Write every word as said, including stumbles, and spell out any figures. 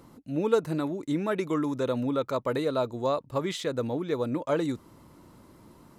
ಮೂಲಧನವು ಇಮ್ಮಡಿಗೊಳ್ಳುವುದರ ಮೂಲಕ ಪಡೆಯಲಾಗುವ ಭವಿಷ್ಯದ ಮೌಲ್ಯವನ್ನು ಅಳೆಯುತ್ತದೆ.